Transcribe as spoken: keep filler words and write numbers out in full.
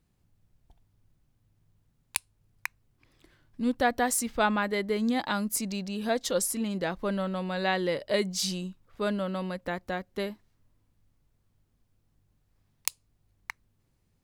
Nutata si ƒe amadede nye aŋutiɖiɖi hetsɔ silinda ƒe nɔnɔme la le edzi ƒe nɔnɔmetata te.